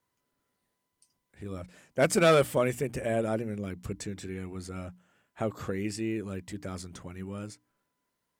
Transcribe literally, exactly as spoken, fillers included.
He left. That's another funny thing to add. I didn't even like put two and two together. Was uh how crazy like two thousand twenty was.